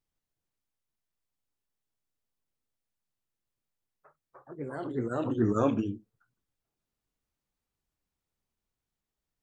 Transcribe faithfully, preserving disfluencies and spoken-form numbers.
Lambe, lambe, lambe.